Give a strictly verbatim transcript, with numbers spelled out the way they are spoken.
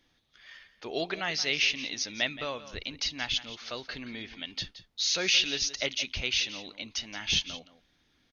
The organization is a member of the International Falcon Movement, Socialist Educational International.